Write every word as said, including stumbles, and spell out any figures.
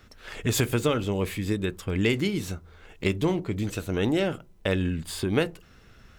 Et ce faisant, elles ont refusé d'être ladies, et donc, d'une certaine manière, elles se mettent